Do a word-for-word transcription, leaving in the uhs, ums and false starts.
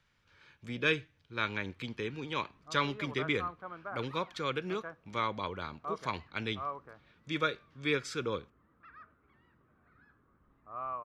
Vì đây là ngành kinh tế mũi nhọn trong kinh tế biển, đóng góp cho đất nước vào bảo đảm quốc phòng an ninh. Vì vậy, việc sửa đổi